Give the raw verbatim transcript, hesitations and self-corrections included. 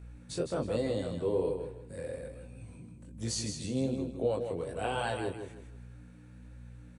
Você também andou é, decidindo contra o erário.